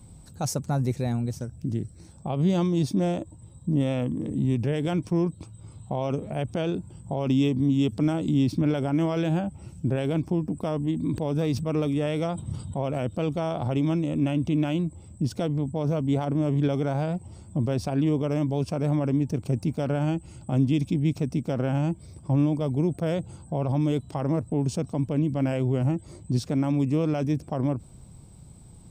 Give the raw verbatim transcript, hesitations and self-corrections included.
का सपना दिख रहे होंगे सर। जी, अभी हम इसमें ये, ये ड्रैगन फ्रूट और एप्पल और ये ये अपना ये इसमें लगाने वाले हैं। ड्रैगन फ्रूट का भी पौधा इस पर लग जाएगा और एप्पल का हरिमन नाइन्टी नाइन इसका भी पौधा बिहार में अभी लग रहा है। वैशाली वगैरह में बहुत सारे हमारे मित्र खेती कर रहे हैं, अंजीर की भी खेती कर रहे हैं। हम लोगों का ग्रुप है और हम एक फार्मर प्रोड्यूसर कंपनी बनाए हुए हैं जिसका नाम उज्ज्वल आदित्य फार्मर